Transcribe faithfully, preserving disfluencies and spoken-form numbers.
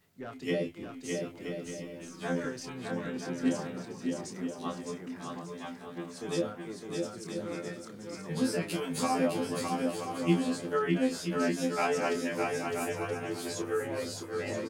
You have to get, you have to get this person is one person is just actually Kyle, he was just a very nice, nice guy. He was just a very nice, very nice.